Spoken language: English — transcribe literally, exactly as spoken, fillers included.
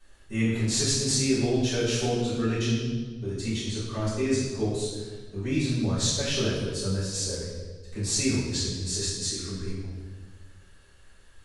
The inconsistency of all church forms of religion with the teachings of Christ is, of course, the reason why special efforts are necessary to conceal this inconsistency from people.